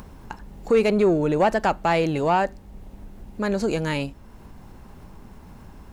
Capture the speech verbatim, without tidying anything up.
คุยกันอยู่หรือว่าจะกลับไปหรือว่ามันรู้สึกยังไง